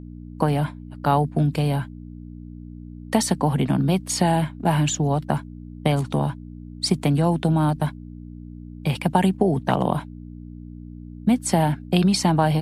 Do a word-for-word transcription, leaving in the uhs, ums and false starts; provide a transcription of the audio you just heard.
ja kaupunkeja. Tässä kohdin on metsää, vähän suota, peltoa, sitten joutomaata, ehkä pari puutaloa. Metsää ei missään vaiheessa